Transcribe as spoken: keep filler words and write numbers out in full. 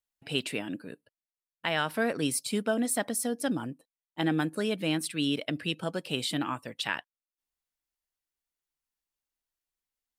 Patreon group. I offer at least two bonus episodes a month and a monthly advanced read and pre-publication author chat.